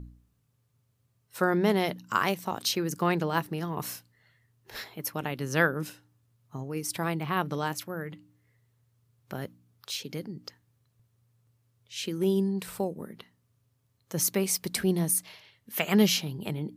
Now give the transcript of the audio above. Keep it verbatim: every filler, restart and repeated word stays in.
For a minute, I thought she was going to laugh me off. It's what I deserve, always trying to have the last word. But she didn't. She leaned forward, the space between us vanishing in an